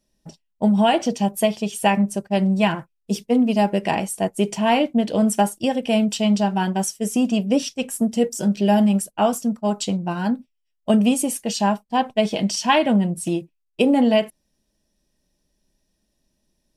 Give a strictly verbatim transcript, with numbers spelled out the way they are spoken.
um heute tatsächlich sagen zu können, ja, ich bin wieder begeistert. Sie teilt mit uns, was ihre Gamechanger waren, was für sie die wichtigsten Tipps und Learnings aus dem Coaching waren und wie sie es geschafft hat, welche Entscheidungen sie in den letzten